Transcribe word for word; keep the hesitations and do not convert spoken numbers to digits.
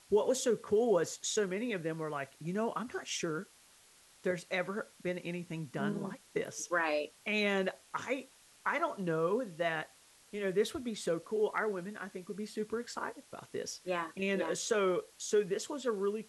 what was so cool was so many of them were like, you know, I'm not sure there's ever been anything done mm. like this. Right. And I, I don't know that, you know, this would be so cool. Our women, I think, would be super excited about this. Yeah. And yeah. so, so this was a really